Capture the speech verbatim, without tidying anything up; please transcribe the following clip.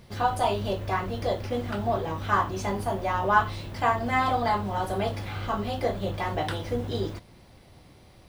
เข้าใจเหตุการณ์ที่เกิดขึ้นทั้งหมดแล้วค่ะดิฉันสัญญาว่าครั้งหน้าโรงแรมของเราจะไม่ทำให้เกิดเหตุการณ์แบบนี้ขึ้นอีก